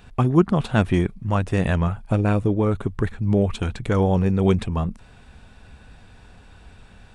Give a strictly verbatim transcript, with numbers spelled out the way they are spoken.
I would not have you, my dear Emma, allow the work of brick and mortar to go on in the winter months.